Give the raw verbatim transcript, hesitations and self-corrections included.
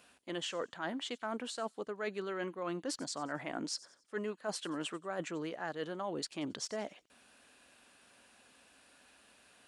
In a short time, she found herself with a regular and growing business on her hands, for new customers were gradually added and always came to stay.